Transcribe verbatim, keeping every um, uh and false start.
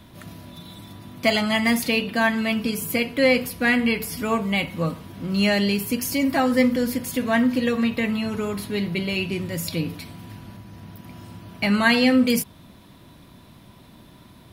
Telangana state government is set to expand its road network. Nearly sixteen thousand two hundred sixty-one kilometer new roads will be laid in the state. M I M